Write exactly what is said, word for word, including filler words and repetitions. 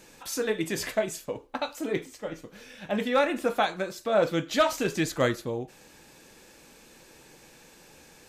Absolutely disgraceful. Absolutely disgraceful. And if you add into the fact that Spurs were just as disgraceful